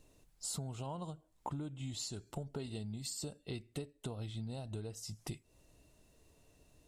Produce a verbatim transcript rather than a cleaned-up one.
Son gendre, Claudius Pompeianus, était originaire de la cité.